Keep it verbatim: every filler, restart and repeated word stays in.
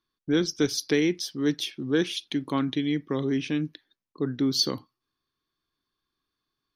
Thus the states which wished to continue prohibition could do so.